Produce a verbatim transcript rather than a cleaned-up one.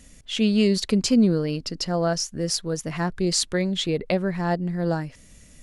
She used continually to tell us this was the happiest spring she had ever had in her life.